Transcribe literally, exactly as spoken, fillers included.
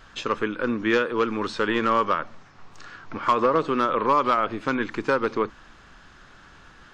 أشرف الأنبياء والمرسلين، وبعد. محاضرتنا الرابعة في فن الكتابة